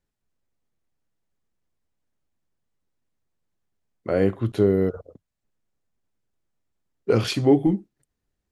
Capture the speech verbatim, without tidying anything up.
Bah écoute, euh, merci beaucoup.